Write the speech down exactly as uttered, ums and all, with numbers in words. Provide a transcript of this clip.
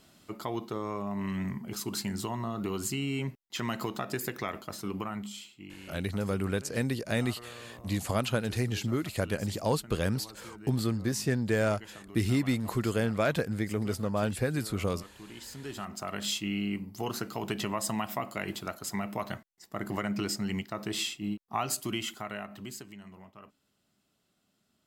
caută excursii în zonă de o zi. Cel mai căutat este clar Castelul Branchi. Eigentlich, ne, weil du letztendlich eigentlich die voranschreitenden technischen Möglichkeiten ja eigentlich ausbremst, um so ein bisschen der behäbigen kulturellen Weiterentwicklung des normalen Fernsehzuschauers. Sunt deja în țară și vor să caute ceva să mai facă aici, dacă se mai poate. Se pare că variantele sunt limitate și alți turiști care ar trebui să vină în următoarea